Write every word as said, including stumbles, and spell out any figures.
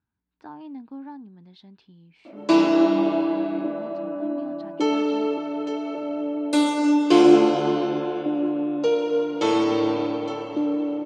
噪音能够让你们的身体虚弱，你们从来没有察觉到这一点。